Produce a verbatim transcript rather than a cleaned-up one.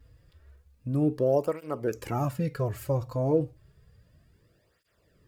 No bothering about traffic or fuck all.